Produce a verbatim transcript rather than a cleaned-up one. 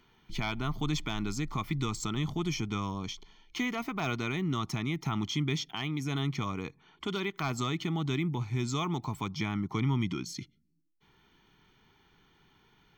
کردن خودش به اندازه کافی داستانای خودشو داشت که یه دفعه برادرای ناتنی تموچین بهش انگ میزنن که آره تو داری غذایی که ما داریم با هزار مکافات جمع میکنیم و میدوزی.